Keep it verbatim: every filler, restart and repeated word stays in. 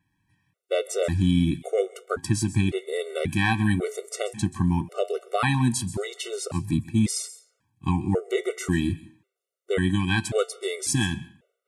that uh, he, quote, participated in a gathering with intent to promote public violence, breaches of the peace, uh, or bigotry. There you go, that's what's being said.